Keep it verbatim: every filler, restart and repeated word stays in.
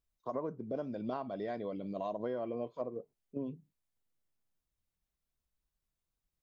خرجوا الدبانه من المعمل يعني، ولا من العربيه، ولا من الخر؟ مم.